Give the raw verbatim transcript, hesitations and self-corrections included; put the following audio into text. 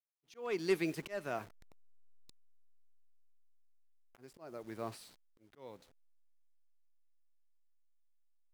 enjoy living together. And it's like that with us and God.